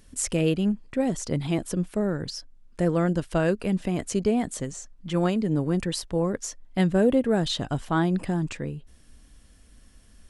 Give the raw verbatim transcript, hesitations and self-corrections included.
skating dressed in handsome furs. They learned the folk and fancy dances, joined in the winter sports, and voted Russia a fine country.